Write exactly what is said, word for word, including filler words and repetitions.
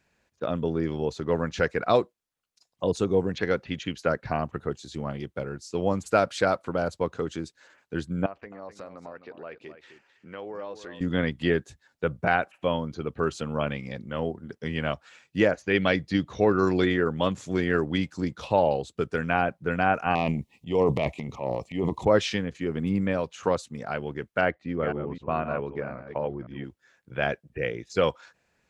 It's unbelievable. So go over and check it out. Also, go over and check out teach hoops dot com for coaches who want to get better. It's the one-stop shop for basketball coaches. There's nothing else on the market like it. Nowhere else are you going to get the bat phone to the person running it. No, you know, yes, they might do quarterly or monthly or weekly calls, but they're not they're not on your beck and call. If you have a question, if you have an email, trust me, I will get back to you. I will respond. I will get on a call with you that day. So